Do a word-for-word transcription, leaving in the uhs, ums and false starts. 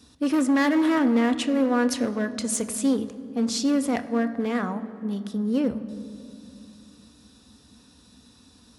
Because Madam How naturally wants her work to succeed, and she is at work now, making you.